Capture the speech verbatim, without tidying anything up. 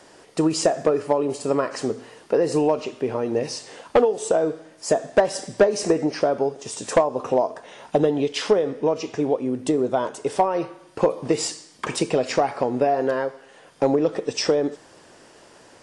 do we set both volumes to the maximum? But there's logic behind this. And also set best, bass, mid and treble just to twelve o'clock, and then you trim logically what you would do with that. If I put this particular track on there now and we look at the trim,